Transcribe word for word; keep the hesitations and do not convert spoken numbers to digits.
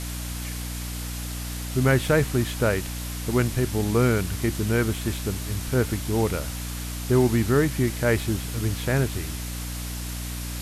We may safely state that when people learn to keep the nervous system in perfect order, there will be very few cases of insanity.